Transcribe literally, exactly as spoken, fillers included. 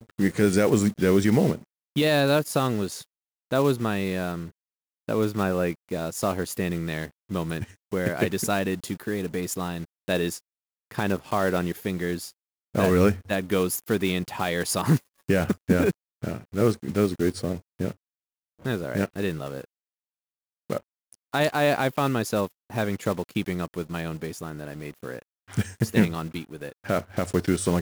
because that was that was your moment. Yeah, that song was that was my um that was my like uh, saw her standing there moment where I decided to create a bass line that is kind of hard on your fingers. That, oh, really? That goes for the entire song. Yeah, yeah, yeah. That was that was a great song. Yeah, that was all right. Yeah. I didn't love it. But I, I I found myself having trouble keeping up with my own bass line that I made for it, staying on beat with it. Half, halfway through, so like,